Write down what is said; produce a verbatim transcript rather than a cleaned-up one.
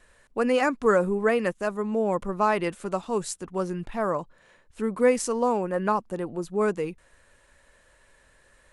when the Emperor who reigneth evermore provided for the host that was in peril, through grace alone, and not that it was worthy.